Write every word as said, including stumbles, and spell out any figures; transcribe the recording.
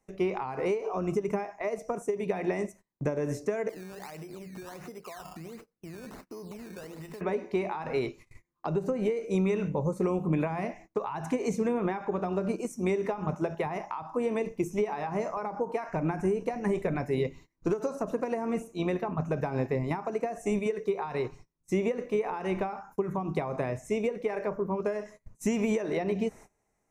के R A और नीचे लिखा है as per SEBI guidelines the registered email ID in KYC record needs to be validated bye के आर ए। अब दोस्तों ये ईमेल बहुत से लोगों को मिल रहा है, तो आज के इस वीडियो में मैं आपको बताऊंगा कि इस मेल का मतलब क्या है, आपको ये मेल किस लिए आया है और आपको क्या करना चाहिए क्या नहीं करना चाहिए। तो दोस्तों सबसे पहले हम इस ईमेल का मतलब जान लेते हैं। यहाँ पर लिखा है सीवीएल के आर ए। सीवीएल के आर ए का फुल फॉर्म क्या होता है? सीवीएल के आर का फुल फॉर्म होता है सीवीएल यानी कि